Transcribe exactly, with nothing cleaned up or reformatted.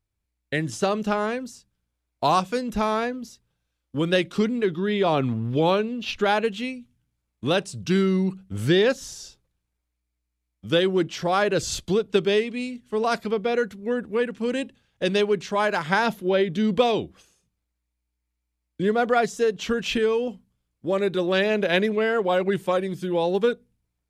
And sometimes, oftentimes, when they couldn't agree on one strategy, let's do this, they would try to split the baby, for lack of a better word, way to put it, and they would try to halfway do both. You remember I said Churchill wanted to land anywhere? Why are we fighting through all of it?